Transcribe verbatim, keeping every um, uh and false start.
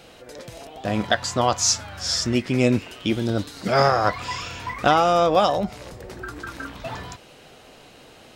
Dang, X-Nauts sneaking in, even in the... Ah. Uh, well...